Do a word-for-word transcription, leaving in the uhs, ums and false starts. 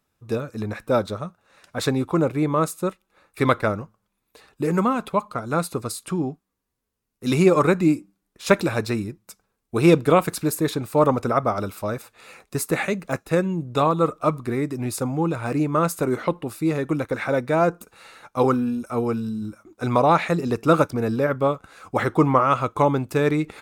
اللي نحتاجها عشان يكون الريماستر في مكانه، لأنه ما أتوقع لاست اوف اس تو اللي هي اوريدي شكلها جيد وهي بجرافيكس بلاي ستيشن فور لما تلعبها على الفايف تستحق عشرة دولار أبجريد إنه يسموا لها ريماستر ويحطوا فيها يقول لك الحلقات أو ال أو ال المراحل اللي اتلغت من اللعبة وحيكون معاها كومنتاري